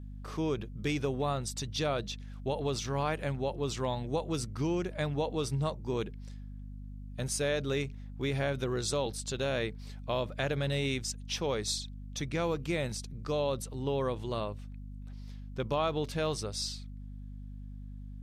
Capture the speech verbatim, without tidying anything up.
could be the ones to judge what was right and what was wrong, what was good and what was not good. And sadly, we have the results today of Adam and Eve's choice to go against God's law of love. The Bible tells us